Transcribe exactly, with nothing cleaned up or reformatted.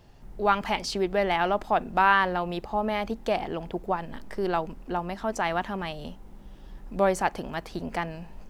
วางแผนชีวิตไว้แล้วเราผ่อนบ้านเรามีพ่อแม่ที่แก่ลงทุกวันอะคือเราเราไม่เข้าใจว่าทำไมบริษัทถึงมาทิ้งกัน